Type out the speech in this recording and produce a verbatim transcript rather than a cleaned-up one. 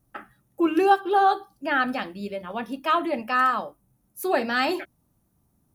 กูเลือกเลิกงามอย่างดีเลยนะวันที่เก้าเดือนเก้าสวยไหม